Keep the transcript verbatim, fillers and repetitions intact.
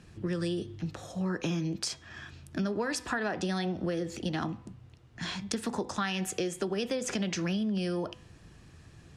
really important. And the worst part about dealing with, you know, difficult clients is the way that it's going to drain you